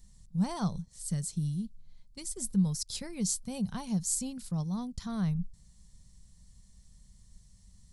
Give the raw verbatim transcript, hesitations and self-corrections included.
"Well," says he, "this is the most curious thing I have seen for a long time."